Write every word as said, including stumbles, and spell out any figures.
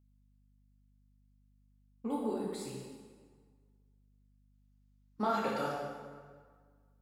Luku yksi. Mahdoton.